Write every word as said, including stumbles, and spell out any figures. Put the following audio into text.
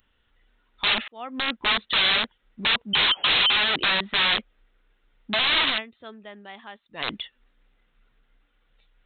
Her former co-star Bob Geldof is uh, more handsome than my husband.